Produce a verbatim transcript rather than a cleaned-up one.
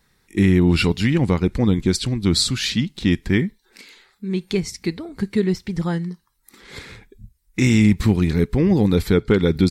Et aujourd'hui, on va répondre à une question de Sushi qui était... Mais qu'est-ce que donc que le speedrun ? Et pour y répondre, on a fait appel à deux